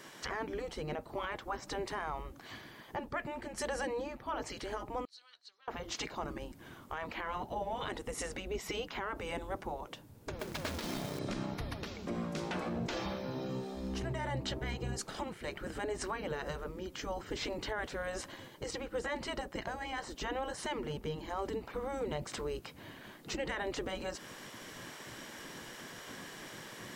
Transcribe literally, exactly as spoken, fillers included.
and looting in a quiet western town. And Britain considers a new policy to help Montserrat's ravaged economy. I'm Carol Orr, and this is B B C Caribbean Report. Trinidad and Tobago's conflict with Venezuela over mutual fishing territories is to be presented at the O A S General Assembly being held in Peru next week. Trinidad and Tobago's